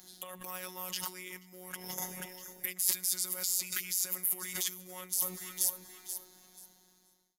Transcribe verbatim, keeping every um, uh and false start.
are biologically immortal. Instances of S C P seven forty-two one